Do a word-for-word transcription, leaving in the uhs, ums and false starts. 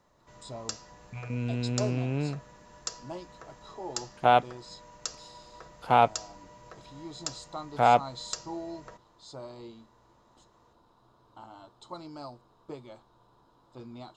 So experiment, make a core that is, um, if you're using a standard size spool, say uh, twenty mil bigger than the actual